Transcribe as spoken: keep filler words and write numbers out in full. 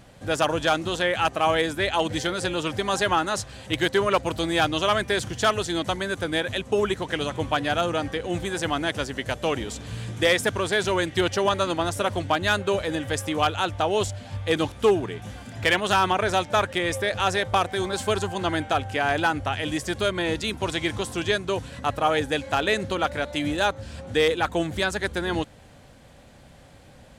desarrollándose a través de audiciones en las últimas semanas y que hoy tuvimos la oportunidad no solamente de escucharlos, sino también de tener el público que los acompañara durante un fin de semana de clasificatorios. De este proceso, veintiocho bandas nos van a estar acompañando en el Festival Altavoz en octubre. Queremos además resaltar que este hace parte de un esfuerzo fundamental que adelanta el Distrito de Medellín por seguir construyendo a través del talento, la creatividad, de la confianza que tenemos